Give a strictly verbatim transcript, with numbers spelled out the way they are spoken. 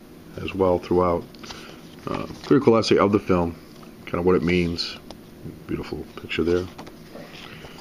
as well throughout. Uh, pretty cool essay of the film, kind of what it means. Beautiful picture there.